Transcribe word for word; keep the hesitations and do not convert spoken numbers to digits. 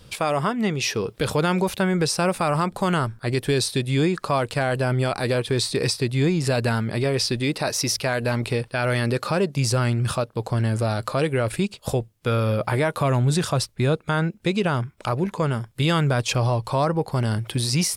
فراهم نمیشد. به خودم گفتم این بستر رو فراهم کنم. اگه تو استودیویی کار کردم یا اگر تو استودیویی زدم، اگر استودیویی تأسیس کردم که در آینده کار دیزاین میخواد بکنه و کار گرافیک، خب اگر کارآموزی خواست بیاد من بگیرم، قبول کنم، بیان بچه‌ها کار بکنن، تو زیست